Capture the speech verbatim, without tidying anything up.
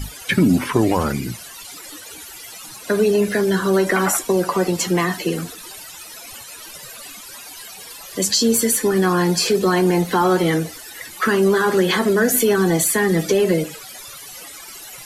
two for one. A reading from the Holy Gospel according to Matthew. As Jesus went on, two blind men followed him, crying loudly, "Have mercy on us, Son of David."